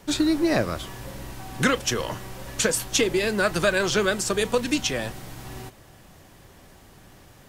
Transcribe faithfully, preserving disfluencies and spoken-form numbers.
Że się nie gniewasz. Grubciu, przez ciebie nadwyrężyłem sobie podbicie.